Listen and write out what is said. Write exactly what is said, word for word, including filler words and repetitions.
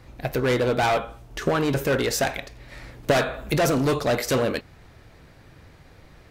at the rate of about twenty to thirty a second. But it doesn't look like still image.